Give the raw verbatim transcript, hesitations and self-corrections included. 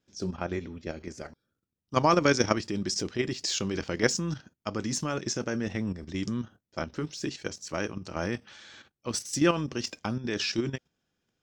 zum Halleluja-Gesang. Normalerweise habe ich den bis zur Predigt schon wieder vergessen, aber diesmal ist er bei mir hängen geblieben. Psalm fünfzig, Vers zwei und drei. Aus Zion bricht an der schöne